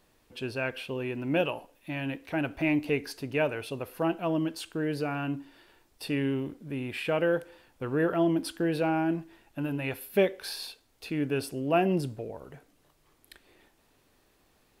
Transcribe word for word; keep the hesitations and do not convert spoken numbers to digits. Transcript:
which is actually in the middle, and it kind of pancakes together. So the front element screws on to the shutter, the rear element screws on, and then they affix to this lens board.